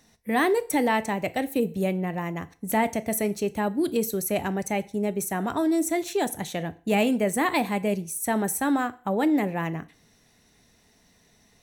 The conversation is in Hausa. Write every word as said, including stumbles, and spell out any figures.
Ranar Talata da karfe biyar na rana za ta kasance ta buɗe sosai a mataki na bisa ma'aunin Celsius ashirin, yayin da za a yi hadari sama-sama a wannan rana.